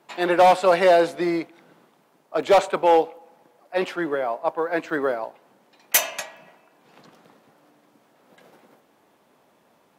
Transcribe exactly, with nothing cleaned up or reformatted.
And it also has the adjustable entry rail, upper entry rail.